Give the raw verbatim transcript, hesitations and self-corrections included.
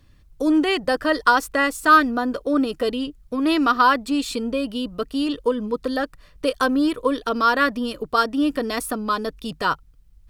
उं'दे दखल आस्तै स्हानमंद होने करी उ'नें महादजी शिंदे गी वकील उल मुतलक ते अमीर उल अमारा दियें उपाधियें कन्नै सम्मानत कीता।